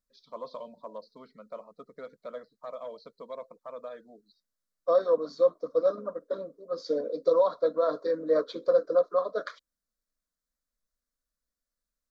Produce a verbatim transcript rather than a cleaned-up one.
تخلصه او ما خلصتوش، ما انت لو حطيته كده في التلاجة في الحر او سبته بره في الحر ده هيبوظ. ايوه بالظبط، فده اللي انا بتكلم فيه. بس انت لوحدك بقى هتعمل ايه؟ هتشيل تلات آلاف لوحدك؟